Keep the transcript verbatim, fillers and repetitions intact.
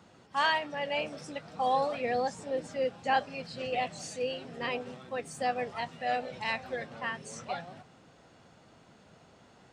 Hi, my name is Nicole. You're listening to W G F C ninety point seven F M, Accra, Catskill.